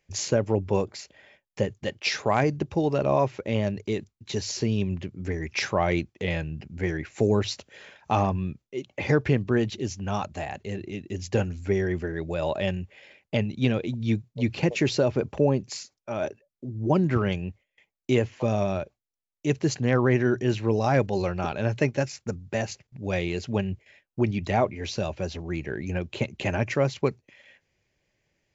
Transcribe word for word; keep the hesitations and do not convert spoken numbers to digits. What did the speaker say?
several books that that tried to pull that off, and it just seemed very trite and very forced. Um, it, Hairpin Bridge is not that. It, it it's done very, very well, and and you know you you catch yourself at points uh, wondering if uh, if this narrator is reliable or not. And I think that's the best way, is when when you doubt yourself as a reader. You know, can can I trust what